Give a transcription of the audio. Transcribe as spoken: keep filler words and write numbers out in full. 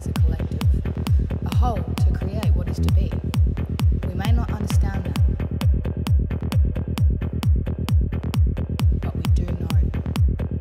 as a collective, a whole to create what is to be. We may not understand that, but we do know.